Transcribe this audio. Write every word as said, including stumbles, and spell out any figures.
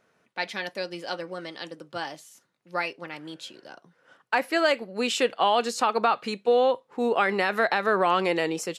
by trying to throw these other women under the bus right when I meet you, though. I feel like we should all just talk about people who are never, ever wrong in any situation.